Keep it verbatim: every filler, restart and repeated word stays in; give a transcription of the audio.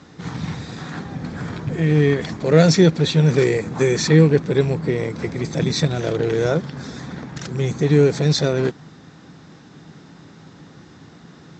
Eh, por ahora han sido expresiones de, de deseo que esperemos que, que cristalicen a la brevedad. El Ministerio de Defensa debe